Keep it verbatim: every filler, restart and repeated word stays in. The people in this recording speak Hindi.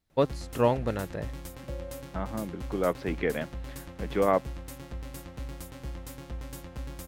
बहुत स्ट्रॉन्ग बनाता है। हाँ हाँ बिल्कुल आप सही कह रहे हैं। जो आप